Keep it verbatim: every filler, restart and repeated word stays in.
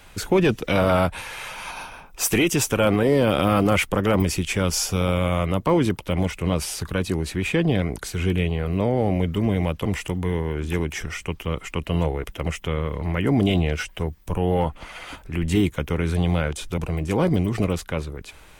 происходит. С третьей стороны, наша программа сейчас на паузе, потому что у нас сократилось вещание, к сожалению, но мы думаем о том, чтобы сделать что-то, что-то новое, потому что мое мнение, что про людей, которые занимаются добрыми делами, нужно рассказывать.